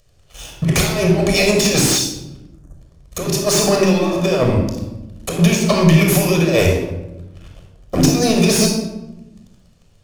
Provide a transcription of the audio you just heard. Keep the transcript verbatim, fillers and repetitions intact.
Be kind, don't be anxious. Go tell someone you love them. Go do something beautiful today. I'm telling you, this is